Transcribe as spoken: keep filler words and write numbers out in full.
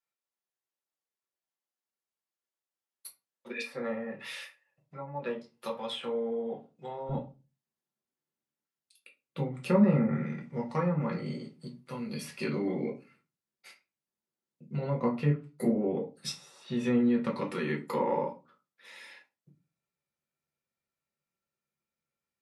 そうですね。今まで行った場所は、と、去年和歌山に行ったんですけど、もうなんか結構自然豊かというか、